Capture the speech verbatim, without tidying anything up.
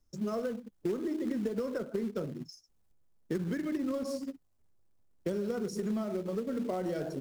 knowledge. Only thing is they don't have faith on this. Everybody knows. ಎಲ್ಲರೂ ಸಿನಿಮಾದ ಮೊದಲು ಪಾಡಿಯಾಚು